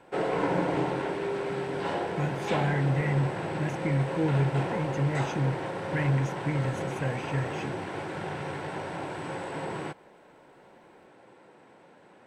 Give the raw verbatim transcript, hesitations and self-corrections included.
Both Sire and Den must be recorded with the International Rangus Breeders Association.